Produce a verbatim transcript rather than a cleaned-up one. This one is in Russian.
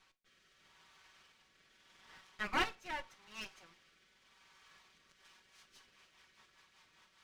Давайте отметим.